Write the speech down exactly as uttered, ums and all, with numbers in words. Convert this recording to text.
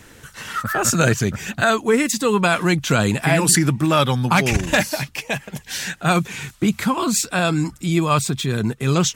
Fascinating. Uh, we're here to talk about Rig Train. Can you all see the blood on the walls? I can. I can. Um, because um, you are such an illustrious